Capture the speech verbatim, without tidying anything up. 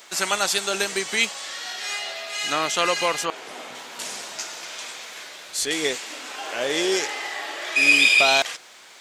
Semana siendo el M V P, no solo por su... Sigue ahí y para...